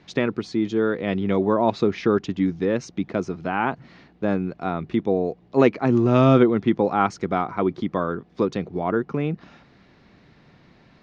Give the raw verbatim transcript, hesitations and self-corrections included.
standard procedure, and, you know, we're also sure to do this because of that, then um, people, like, I love it when people ask about how we keep our float tank water clean.